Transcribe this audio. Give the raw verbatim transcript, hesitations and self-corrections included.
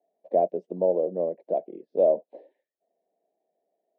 Gap is the molar of northern Kentucky. So